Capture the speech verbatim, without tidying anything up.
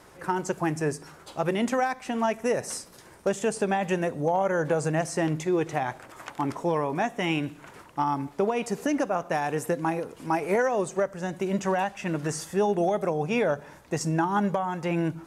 consequences of an interaction like this. Let's just imagine that water does an S N two attack on chloromethane. Um, the way to think about that is that my, my arrows represent the interaction of this filled orbital here, this non-bonding